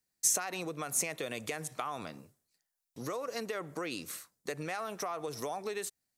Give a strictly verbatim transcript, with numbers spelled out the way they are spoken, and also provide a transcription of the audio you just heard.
siding with Monsanto and against Baumann, wrote in their brief that Mallinckrodt was wrongly